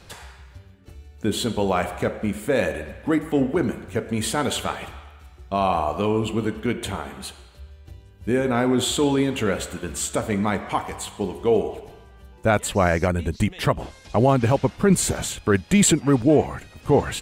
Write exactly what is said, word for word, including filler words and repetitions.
This simple life kept me fed, and grateful women kept me satisfied. Ah, those were the good times. Then I was solely interested in stuffing my pockets full of gold. That's why I got into deep trouble. I wanted to help a princess for a decent reward, of course.